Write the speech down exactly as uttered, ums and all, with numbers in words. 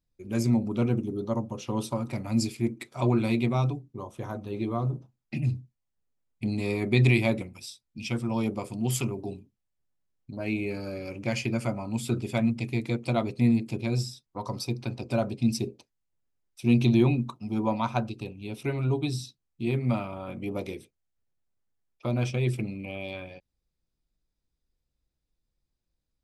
لازم المدرب اللي بيدرب برشلونة، سواء كان هانزي فليك أو اللي هيجي بعده لو في حد هيجي بعده، إن بدري يهاجم. بس أنا شايف اللي هو يبقى في النص الهجومي، ما يرجعش يدافع مع نص الدفاع. إن أنت كده كده بتلعب اتنين ارتكاز، رقم ستة أنت بتلعب اتنين ستة. فرينكي دي يونج بيبقى معاه حد تاني، يا فريمين لوبيز يا إما بيبقى جافي. فأنا شايف إن